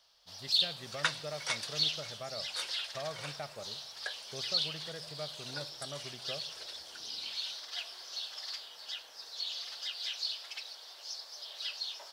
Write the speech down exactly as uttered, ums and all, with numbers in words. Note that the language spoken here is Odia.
ଜିକା ଜୀବାଣୁ ଦ୍ୱାରା ସଂକ୍ରମିତ ହେବାର ଛଅ ଘଣ୍ଟା ପରେ କୋଷଗୁଡ଼ିକରେ ଥିବା ଶୂନ୍ୟ ସ୍ଥାନଗୁଡ଼ିକ